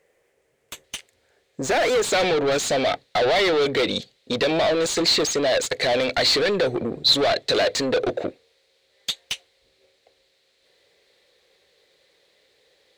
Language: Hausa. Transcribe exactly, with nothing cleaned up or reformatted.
Za a iya samun ruwan sama a wayewar gari idan ma'aunin Celsius yana tsakanin ashirin da hudu zuwa talatin da uku.